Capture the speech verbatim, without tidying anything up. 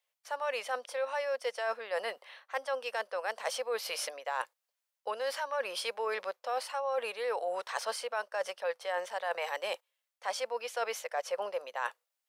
삼월 이삼칠 화요제자 훈련은 한정기간 동안 다시 볼 수 있습니다. 오는 삼월 이십오일부터 사월 일일 오후 다섯 시 반까지 결제한 사람에 한해 다시 보기 서비스가 제공됩니다.